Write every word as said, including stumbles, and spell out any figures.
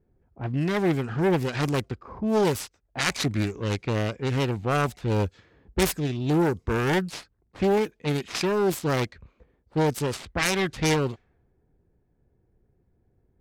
I've never even heard of it. It had like the coolest attribute. Like uh, it had evolved to basically lure birds to it, and it shows like, so it's a spider-tailed